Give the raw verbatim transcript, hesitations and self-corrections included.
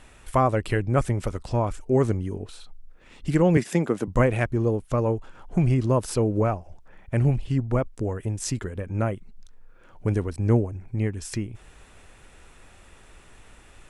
Father cared nothing for the cloth or the mules. He could only think of the bright, happy little fellow whom he loved so well, and whom he wept for in secret at night, when there was no one near to see.